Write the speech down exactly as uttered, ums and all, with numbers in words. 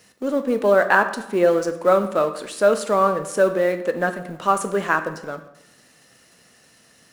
Little people are apt to feel as if grown folks are so strong and so big that nothing can possibly happen to them.